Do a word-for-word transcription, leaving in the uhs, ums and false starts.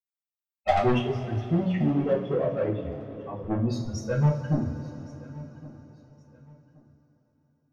Dadurch ist es viel schwieriger zu erreichen, aber wir müssen es dennoch tun.